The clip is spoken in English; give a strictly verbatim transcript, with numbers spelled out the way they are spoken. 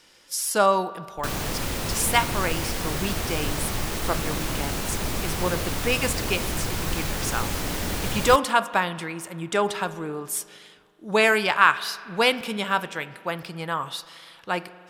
So important to separate your weekdays from your weekends is one of the biggest gifts you can give yourself. If you don't have boundaries and you don't have rules, where are you at? When can you have a drink? When can you not? Like,